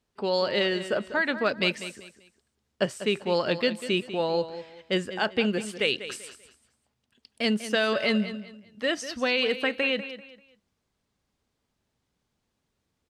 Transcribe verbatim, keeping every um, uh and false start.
Sequel is a part of what makes a sequel a good sequel is upping the stakes. And so in this way, it's like they had